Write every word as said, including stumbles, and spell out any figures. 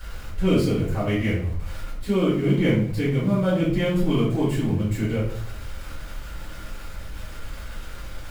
特色的咖啡店，就有一点这个慢慢就颠覆了过去我们觉得